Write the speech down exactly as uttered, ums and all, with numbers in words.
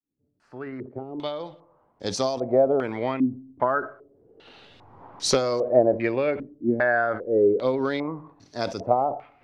sleeve combo. It's all together in one part. So, and if you look, you have a O-ring at the top.